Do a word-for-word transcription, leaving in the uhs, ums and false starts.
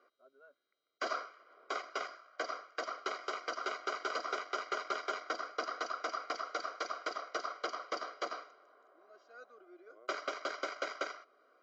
Hadi lan. Bunun aşağıya doğru veriyor. Tamam.